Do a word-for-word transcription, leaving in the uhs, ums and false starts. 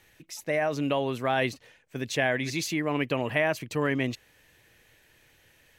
six thousand dollars raised for the charities this year. Ronald McDonald House, Victoria Men's